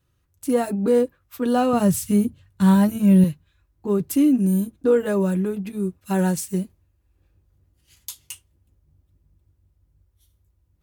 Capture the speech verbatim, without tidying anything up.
tí a gbé fúláwà sí àárín rẹ̀ kò tíì ní ló rẹwà lójú fèrèsé.